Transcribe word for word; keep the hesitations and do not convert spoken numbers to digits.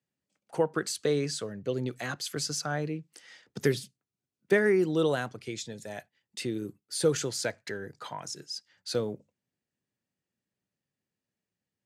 corporate space or in building new apps for society. But there's very little application of that to social sector causes. So